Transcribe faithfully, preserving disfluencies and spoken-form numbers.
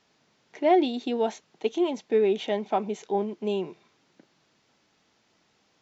clearly he was taking inspiration from his own name